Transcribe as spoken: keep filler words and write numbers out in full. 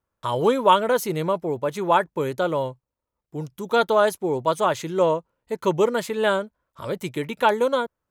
हांवूय वांगडा सिनेमा पळोवपाची वाट पळयतालों, पूण तुका तो आयज पळोवपाचो आशिल्लो हें खबर नाशिल्ल्यान हांवें तिकेटी काडल्यो नात.